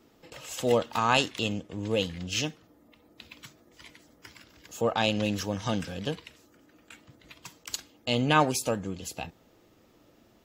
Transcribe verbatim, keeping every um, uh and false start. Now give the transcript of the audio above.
for I in range, for I in range one hundred, and now we start Druid Spam.